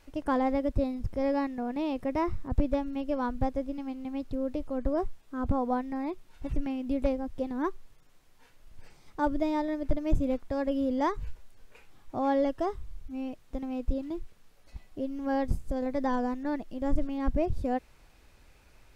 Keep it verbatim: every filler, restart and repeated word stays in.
ඒකේ කලර් එක චේන්ජ් කරගන්න ඕනේ. ඒකට අපි දැන් මේකේ වම් පැත්තේ තියෙන මෙන්න මේ චූටි කොටුව ආපහු ඔබන්න ඕනේ. ඊට මේ විදිහට එකක් එනවා. අපි දැන් යාළුවනේ මෙතන මේ සිලෙක්ට් එකට ගිහිල්ලා all එක මේ එතන මේ තියෙන්නේ ඉන්වර්ට්ස් වලට දාගන්න ඕනේ. ඊට පස්සේ මේ අපේ ෂර්ට්